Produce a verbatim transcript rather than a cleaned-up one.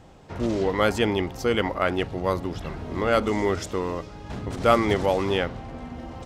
по наземным целям, а не по воздушным. Но я думаю, что в данной волне